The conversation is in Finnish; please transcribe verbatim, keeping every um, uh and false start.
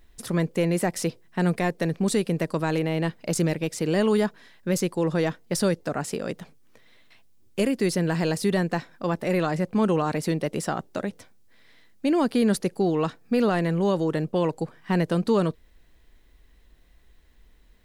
Instrumenttien lisäksi hän on käyttänyt musiikintekovälineinä esimerkiksi leluja, vesikulhoja ja soittorasioita. Erityisen lähellä sydäntä ovat erilaiset modulaarisyntetisaattorit. Minua kiinnosti kuulla, millainen luovuuden polku hänet on tuonut